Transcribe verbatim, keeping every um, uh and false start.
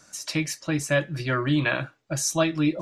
takes place at The Arena, a slightly